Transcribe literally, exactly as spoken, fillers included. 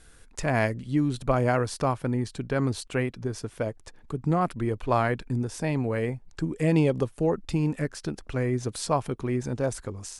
tag used by Aristophanes to demonstrate this effect could not be applied in the same way to any of the fourteen extant plays of Sophocles and Aeschylus.